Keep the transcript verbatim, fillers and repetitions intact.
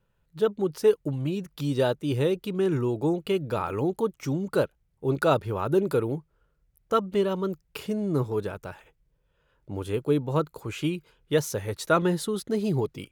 जब मुझसे उम्मीद की जाती है कि मैं लोगों के गालों को चूम कर उनका अभिवादन करूँ तब मेरा मन खिन्न हो जाता है। मुझे कोई बहुत खुशी या सहजता महसूस नहीं होती।